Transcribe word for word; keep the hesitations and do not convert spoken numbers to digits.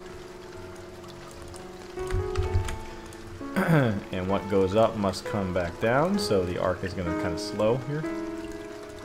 And what goes up must come back down, so the arc is going to kind of slow here.